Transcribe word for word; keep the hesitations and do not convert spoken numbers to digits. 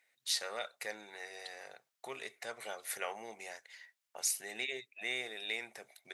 سواء كان آه، كل التبغ في العموم يعني، أصل ليه ليه ليه أنت